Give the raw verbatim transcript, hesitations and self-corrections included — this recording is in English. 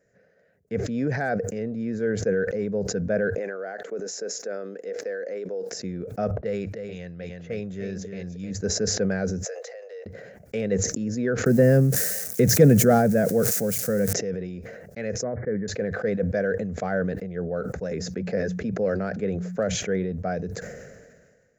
If you have end users that are able to better interact with the system, if they're able to update and make changes and use the system as it's intended, and it's easier for them, it's going to drive that workforce productivity. And it's also just going to create a better environment in your workplace because people are not getting frustrated by the t-